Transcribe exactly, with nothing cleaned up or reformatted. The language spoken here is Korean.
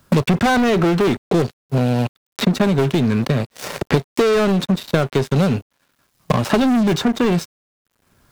뭐 비판의 글도 있고 어, 칭찬의 글도 있는데 백대현 청취자께서는 어, 사전 준비를 철저히 했